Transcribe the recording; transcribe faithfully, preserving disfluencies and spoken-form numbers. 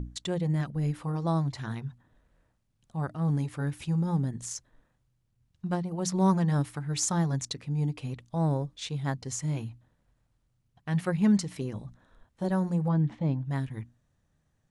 stood in that way for a long time, or only for a few moments, but it was long enough for her silence to communicate all she had to say, and for him to feel that only one thing mattered.